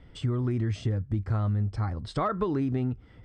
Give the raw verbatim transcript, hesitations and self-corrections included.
your leadership become entitled. Start believing